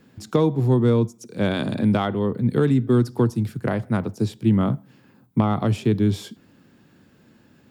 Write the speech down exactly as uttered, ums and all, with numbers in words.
koopt bijvoorbeeld uh, en daardoor een early bird korting verkrijgt, nou dat is prima. Maar als je dus